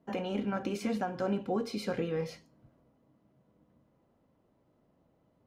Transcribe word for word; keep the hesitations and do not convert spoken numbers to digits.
tenir notícies d'Antoni Puig i Sorribes.